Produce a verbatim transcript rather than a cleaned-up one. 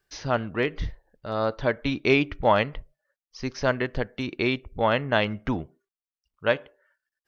six hundred thirty-eight point six hundred thirty-eight point nine two, right?